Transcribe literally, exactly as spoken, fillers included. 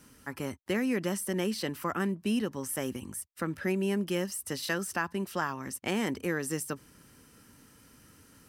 Market. They're your destination for unbeatable savings, from premium gifts to show-stopping flowers and irresistible